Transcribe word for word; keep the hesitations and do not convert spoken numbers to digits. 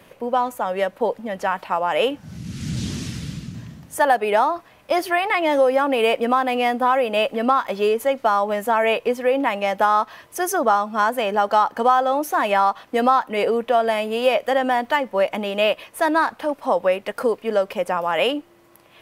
ပူးပေါင်းဆောင်ရွက်ဖို့ညွှန်ကြားထားပါတယ်။ဆက်လက်ပြီးတော့အစ္စရေးနိုင်ငံကိုရောက်နေတဲ့မြန်မာနိုင်ငံသားတွေနဲ့မြန်မာအရေးစိတ်ပါဝင်စားတဲ့အစ္စရေးနိုင်ငံသားစုစုပေါင်း၅၀လောက်ကကမ္ဘာလုံးဆိုင်ရာမြန်မာຫນွေဦးတော်လှန်ရေးရဲ့တရမန်တိုက်ပွဲအနေနဲ့ဆန္ဒထုတ်ဖော်ပွဲတစ်ခုပြုလုပ်ခဲ့ကြပါတယ်။